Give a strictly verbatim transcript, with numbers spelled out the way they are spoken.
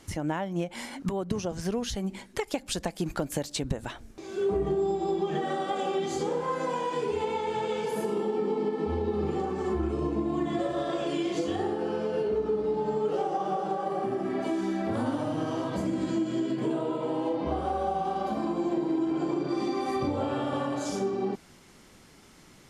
emocjonalnie, było dużo wzruszeń, tak jak przy takim koncercie bywa.